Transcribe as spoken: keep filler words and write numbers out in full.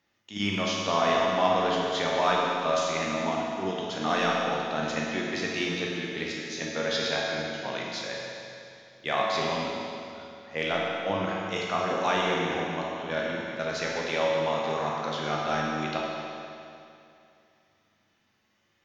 kiinnostaa ja on mahdollisuuksia vaikuttaa siihen oman kulutuksen ajankohtaan, niin sen tyyppiset ihmiset tyypillisesti sen pörssisähkön valitsee. Ja silloin heillä on ehkä jo aiemmin hommattuja tällaisia kotiautomaatioratkaisuja tai muita,